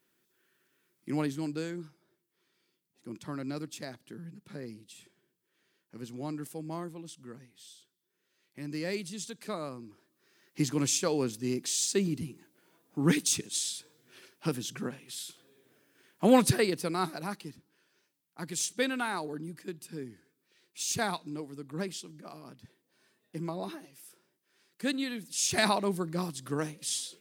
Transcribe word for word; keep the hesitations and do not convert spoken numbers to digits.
You know what he's going to do? He's going to turn another chapter in the page of his wonderful, marvelous grace. And in the ages to come, he's going to show us the exceeding riches of his grace. I want to tell you tonight, I could, I could spend an hour, and you could too, shouting over the grace of God in my life. Couldn't you shout over God's grace?